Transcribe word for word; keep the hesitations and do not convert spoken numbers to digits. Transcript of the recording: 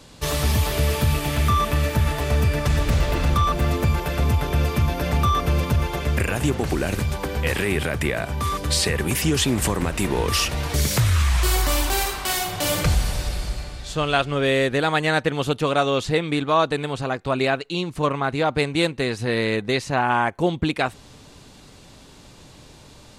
Radio Popular, Herri Ratia. Servicios informativos. Son las nueve de la mañana, tenemos ocho grados en Bilbao, atendemos a la actualidad informativa pendientes eh, de esa complicación.